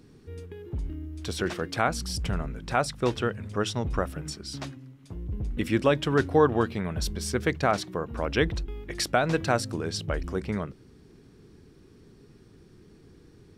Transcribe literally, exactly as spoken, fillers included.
To search for tasks, turn on the task filter in Personal Preferences. If you'd like to record working on a specific task for a project, expand the task list by clicking on